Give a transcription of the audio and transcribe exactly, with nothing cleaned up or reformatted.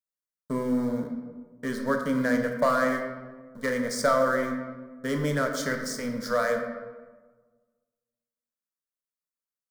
who is working nine to five, getting a salary, they may not share the same drive